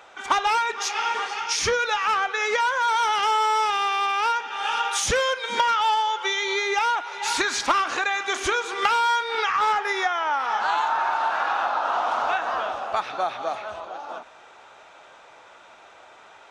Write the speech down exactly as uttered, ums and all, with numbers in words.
Felek kül aliyem çün maviye siz fəxr edirsiniz mən aliyem. Bah bah bah.